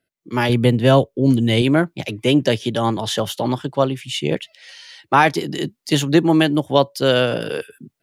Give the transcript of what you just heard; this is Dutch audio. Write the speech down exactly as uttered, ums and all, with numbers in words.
maar je bent wel ondernemer. Ja, ik denk dat je dan als zelfstandige kwalificeert. Maar het, het is op dit moment nog wat uh,